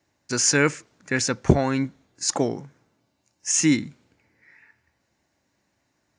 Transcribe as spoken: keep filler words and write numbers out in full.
the serve, there's a point score. C.